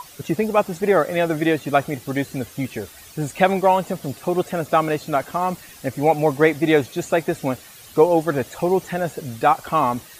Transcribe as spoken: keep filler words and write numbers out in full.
what you think about this video or any other videos you'd like me to produce in the future. This is Kevin Garlington from Total Tennis Domination dot com, and if you want more great videos just like this one, go over to Total Tennis dot com